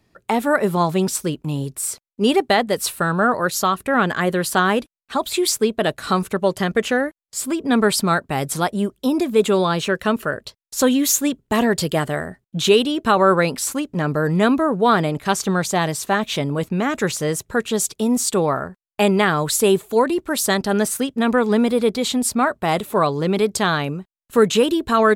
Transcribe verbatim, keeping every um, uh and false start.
Ever-evolving sleep needs. Need a bed that's firmer or softer on either side? Helps you sleep at a comfortable temperature? Sleep Number smart beds let you individualize your comfort, so you sleep better together. J D Power ranks Sleep Number number one in customer satisfaction with mattresses purchased in-store. And now, save forty percent on the Sleep Number limited edition smart bed for a limited time. For J D Power